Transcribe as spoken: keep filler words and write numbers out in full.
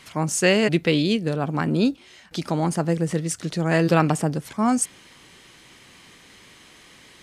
français du pays, de l'Armanie, qui commence avec le service culturel de l'ambassade de France.